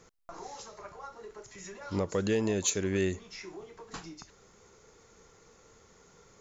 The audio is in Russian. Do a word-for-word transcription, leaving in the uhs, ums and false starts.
нападение червей